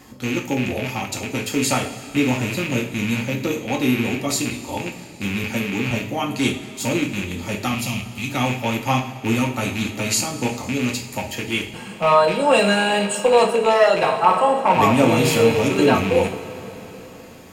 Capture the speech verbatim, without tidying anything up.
對一個往下走嘅趨勢。呢、這個係因為仍然係對我哋老百姓嚟講，仍然係滿係關鍵，所以仍然係擔心，比較害怕會有第二、第三個咁樣嘅情況出現。呃，因為呢，出了這個兩大狀況嘛。另一位上海居民